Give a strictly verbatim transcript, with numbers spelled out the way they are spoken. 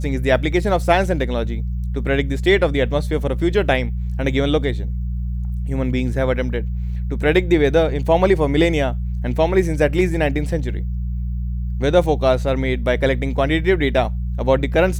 is the application of science and technology to predict the state of the atmosphere for a future time and a given location. Human beings have attempted to predict the weather informally for millennia and formally since at least the nineteenth century. Weather forecasts are made by collecting quantitative data about the current